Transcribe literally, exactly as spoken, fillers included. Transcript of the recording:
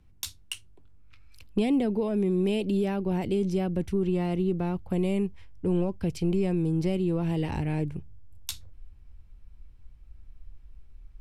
Nyande go'o min meɗi yago haɗejiya Baturiya Riba konen ɗum wakkati ndiyam min jari wahala aradu.